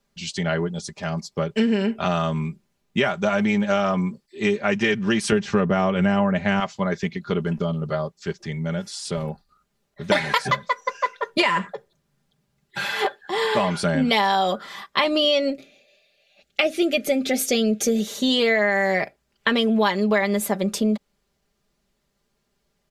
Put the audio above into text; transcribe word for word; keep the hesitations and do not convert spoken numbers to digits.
interesting eyewitness accounts. But mm-hmm. um, yeah, the, I mean, um, it, I did research for about an hour and a half when I think it could have been done in about fifteen minutes. So if that makes sense. Yeah. That's all I'm saying. No, I mean, I think it's interesting to hear. I mean, one, we're in the seventeen